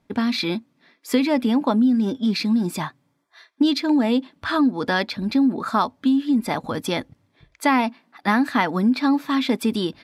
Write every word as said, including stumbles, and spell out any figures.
十八时，随着点火命令一声令下，昵称为胖五的长征五号 B 运载火箭在南海文昌发射基地